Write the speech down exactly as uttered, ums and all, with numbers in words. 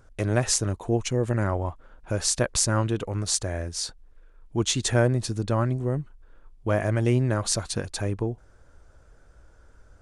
In less than a quarter of an hour, her step sounded on the stairs. Would she turn into the dining room, where Emmeline now sat at a table?